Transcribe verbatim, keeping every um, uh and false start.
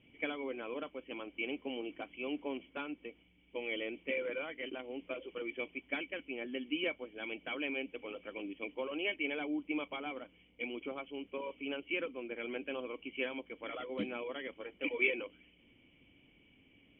es que la gobernadora pues se mantiene en comunicación constante con el ente, ¿verdad?, que es la Junta de Supervisión Fiscal, que al final del día, pues lamentablemente por nuestra condición colonial, tiene la última palabra en muchos asuntos financieros donde realmente nosotros quisiéramos que fuera la gobernadora, que fuera este gobierno